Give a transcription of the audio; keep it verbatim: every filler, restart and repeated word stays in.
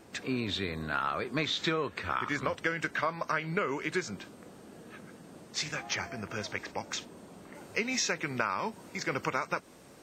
Easy now. It may still come. It is not going to come. I know it isn't. See that chap in the Perspex box? Any second now, he's going to put out that